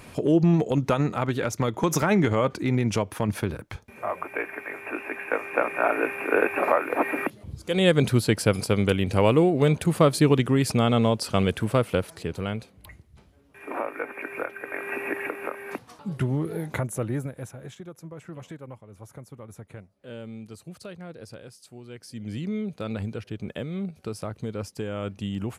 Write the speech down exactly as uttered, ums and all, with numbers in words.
oben und dann habe ich erstmal kurz reingehört in den Job von Philipp. Scandinavian two six seven seven Berlin Tower low, wind two five zero degrees, niner knots, runway two five left, clear to land. Du kannst da lesen, S H S steht da zum Beispiel. Was steht da noch alles? Was kannst du da alles erkennen? Ähm, das Rufzeichen halt, S H S zwei sechs sieben sieben. Dann dahinter steht ein M. Das sagt mir, dass der die Luft